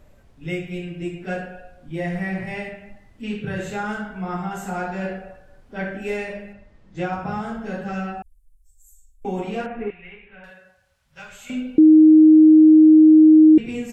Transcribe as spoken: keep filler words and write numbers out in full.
लेकिन दिक्कत यह है कि प्रशांत महासागर तटीय जापान तथा कोरिया से लेकर दक्षिण